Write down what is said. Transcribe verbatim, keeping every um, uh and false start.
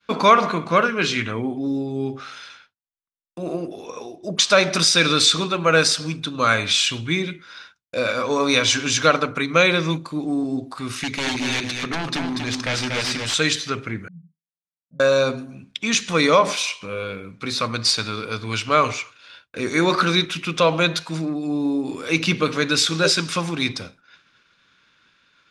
Concordo, concordo, imagina, o, o, o, o que está em terceiro da segunda merece muito mais subir, eh, ou aliás, jogar da primeira do que o que fica em penúltimo, neste caso em décimo sexto da primeira. E os playoffs, eh, principalmente sendo a duas mãos, eu eu acredito totalmente que o- a equipa que vem da segunda é sempre favorita.